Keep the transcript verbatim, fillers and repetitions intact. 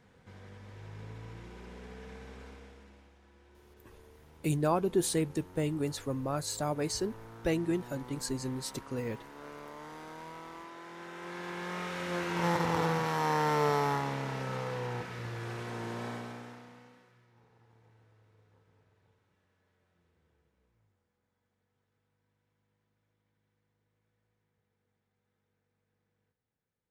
In order to save the penguins from mass starvation, penguin hunting season is declared.